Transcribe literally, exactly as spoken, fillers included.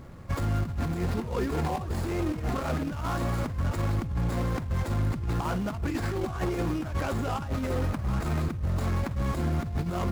Не твою осень прогнать, она пришла не в наказание.